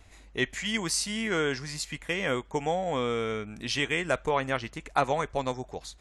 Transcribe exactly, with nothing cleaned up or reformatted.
Et puis aussi, euh, je vous expliquerai euh, comment euh, gérer l'apport énergétique avant et pendant vos courses.